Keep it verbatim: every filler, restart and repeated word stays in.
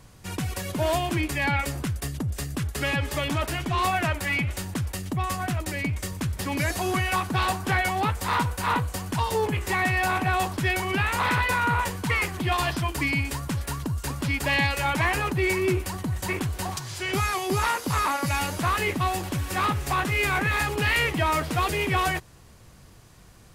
Hold me down. Même seulement tu parles à me, parle à me. Tu n'es où il a tapé ou a tapé. Oh, me down, I'll simulate. Keep yours for me. Keep there the melody. Tu vas où la parle, la sali, oh. La funny, I'm laying your, sunny, your.